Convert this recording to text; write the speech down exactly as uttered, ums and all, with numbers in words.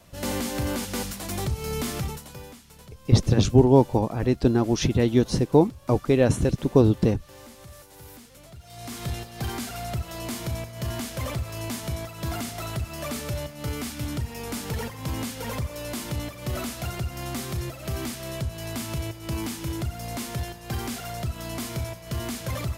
Estrasburgoko areto nagusira jotzeko aukera aztertuko dute.